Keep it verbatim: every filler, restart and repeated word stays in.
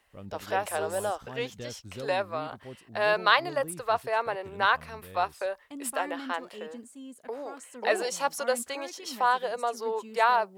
Da fragt keiner mehr nach. Richtig clever. Äh, meine letzte Waffe, ja, meine Nahkampfwaffe, ist eine Hantel. Oh, also ich habe so das Ding, ich, ich fahre immer so, ja,